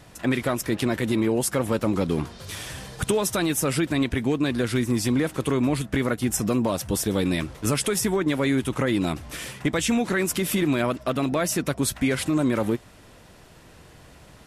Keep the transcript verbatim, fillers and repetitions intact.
Американской киноакадемии «Оскар» в этом году. Кто останется жить на непригодной для жизни земле, в которую может превратиться Донбасс после войны? За что сегодня воюет Украина? И почему украинские фильмы о Донбассе так успешны на мировых